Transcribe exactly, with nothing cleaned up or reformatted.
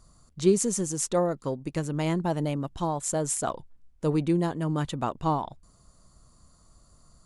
Jesus is historical because a man by the name of Paul says so, though we do not know much about Paul.